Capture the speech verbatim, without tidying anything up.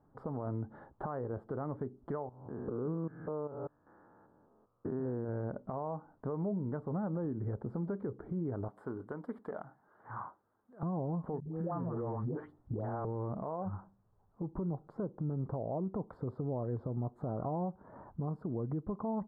som var en thai-restaurang och fick gratis. Uh, ja, det var många sådana här möjligheter som dök upp hela tiden, tyckte jag. Ja, ja folk och dricka och ja. Och på något sätt mentalt också så var det som att så här, ja, man såg ju på kartan